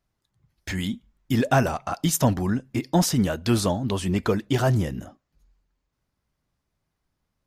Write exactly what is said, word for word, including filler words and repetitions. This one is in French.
Puis, il alla à Istanbul et enseigna deux ans dans une école iranienne.